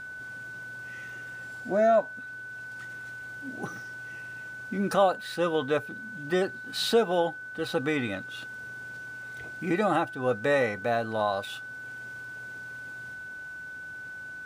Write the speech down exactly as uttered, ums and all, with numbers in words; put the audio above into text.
Well, you can call it civil dif di civil disobedience. You don't have to obey bad laws.